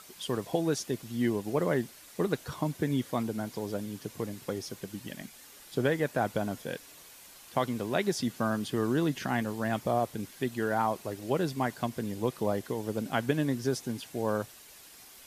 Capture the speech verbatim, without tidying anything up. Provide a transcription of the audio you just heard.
sort of holistic view of what do I, what are the company fundamentals I need to put in place at the beginning. So they get that benefit. Talking to legacy firms who are really trying to ramp up and figure out, like, what does my company look like over the, I've been in existence for